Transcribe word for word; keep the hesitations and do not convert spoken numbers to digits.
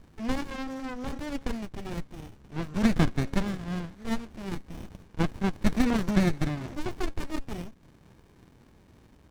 मजदूरी करने के लिए आते हैं, मजदूरी करते हैं, कितनी मजदूरी एक दिन में?